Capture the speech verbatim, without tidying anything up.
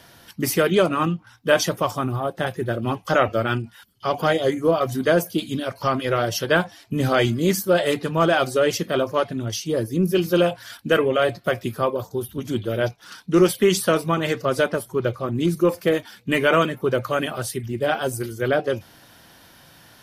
بسیاری آنان در شفاخانه‌ها تحت درمان قرار دارند. آقای ایوب افزوده است که این ارقام ارائه شده نهایی نیست و احتمال افزایش تلفات ناشی از این زلزله در ولایت پکتیکا و خوست وجود دارد. درست پیش سازمان حفاظت از کودکان نیز گفت که نگران کودکان آسیب دیده از زلزله در